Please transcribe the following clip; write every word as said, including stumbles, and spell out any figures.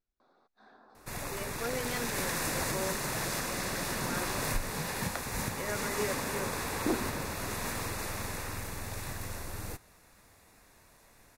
Después venían de, de cosas, era muy divertido.